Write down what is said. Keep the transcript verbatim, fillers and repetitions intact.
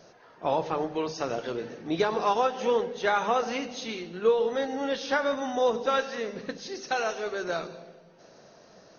آقا فرمود برو صدقه بده. میگم آقا جون جهاز هیچی، لقمه نون شبمون محتاجیم، چی صدقه بدم؟